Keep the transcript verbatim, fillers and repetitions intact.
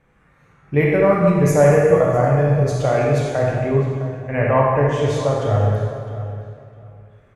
Later on, he decided to abandon his childish attitudes and adopted Shistacharya.